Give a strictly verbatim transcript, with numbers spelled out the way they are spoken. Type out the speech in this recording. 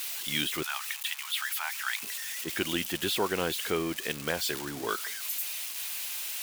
Used without continuous refactoring, it could lead to disorganized code and massive rework.